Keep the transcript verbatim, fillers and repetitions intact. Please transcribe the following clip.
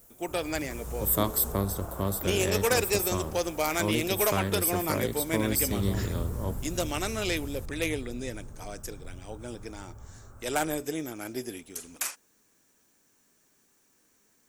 கூட்டம் இருந்தா நீ அங்க போ. நீ எங்க கூட இருக்கிறது வந்து போதும்பா, ஆனா நீ எங்க கூட மட்டும் இருக்கணும் நாங்க எப்பவுமே நினைக்க மாட்டோம். இந்த மனநிலை உள்ள பிள்ளைகள் வந்து எனக்கு காவச்சிருக்கிறாங்க. அவங்களுக்கு நான் எல்லா நேரத்திலையும் நான் நன்றி தெரிவிக்க விரும்புகிறேன்.